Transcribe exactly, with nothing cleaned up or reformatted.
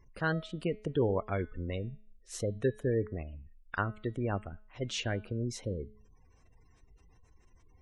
"Can't you get the door open then?" said the third man, after the other had shaken his head.